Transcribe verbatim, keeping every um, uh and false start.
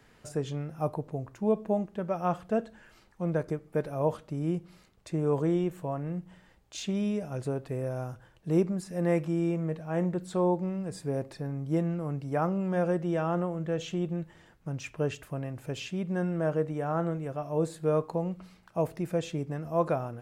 klassischen Akupunkturpunkte beachtet und da wird auch die Theorie von Qi, also der Lebensenergie, mit einbezogen. Es werden Yin- und Yang-Meridiane unterschieden. Man spricht von den verschiedenen Meridianen und ihrer Auswirkung auf die verschiedenen Organe.